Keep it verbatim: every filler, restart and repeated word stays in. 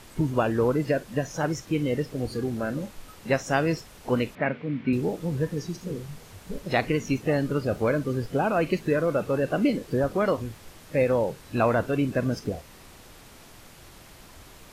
tus valores, ya, ya sabes quién eres como ser humano, ya sabes conectar contigo, oh, ya creciste, ya creciste de dentro hacia afuera, entonces claro, hay que estudiar oratoria también, estoy de acuerdo, sí. Pero la oratoria interna es clave.